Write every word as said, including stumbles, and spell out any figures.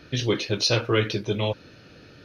which had separated the North